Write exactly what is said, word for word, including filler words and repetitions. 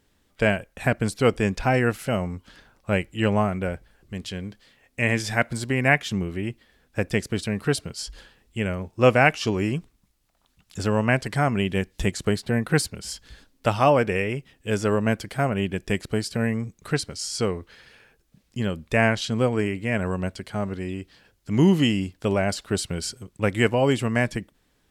that happens throughout the entire film, like Yolanda mentioned, and it just happens to be an action movie that takes place during Christmas. You know, Love Actually is a romantic comedy that takes place during Christmas. The Holiday is a romantic comedy that takes place during Christmas. So, you know, Dash and Lily, again, a romantic comedy. The movie The Last Christmas, like you have all these romantic